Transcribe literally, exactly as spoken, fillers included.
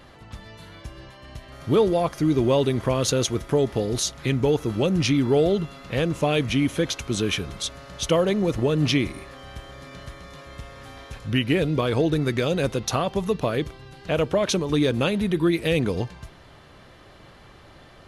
We'll walk through the welding process with ProPulse in both the one G rolled and five G fixed positions, starting with one G. Begin by holding the gun at the top of the pipe at approximately a ninety degree angle